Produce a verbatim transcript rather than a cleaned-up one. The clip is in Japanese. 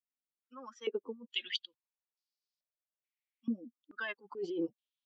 の性格を持ってる人も外国人